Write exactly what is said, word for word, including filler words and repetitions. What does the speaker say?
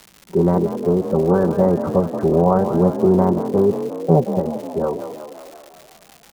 The United States, or we're very close to war with the United States. It's a joke.